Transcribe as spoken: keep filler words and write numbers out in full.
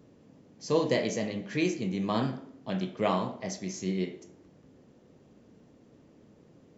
So there is an increase in demand on the ground as we see it.